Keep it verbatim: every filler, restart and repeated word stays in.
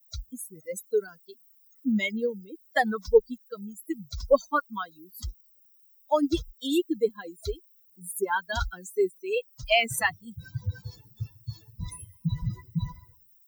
इस रेस्तोरां के मेन्यू में तनव्वो की कमी से बहुत मायूस हूँ और ये एक दिहाई से ज्यादा अरसे से ऐसा ही है।